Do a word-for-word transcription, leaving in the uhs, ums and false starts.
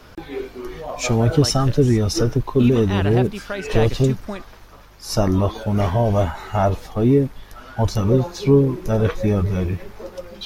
شما که سمت ریاست کل اداره جات سلاخ خونه ها و حرف های مرتبط رو در اختیار داری.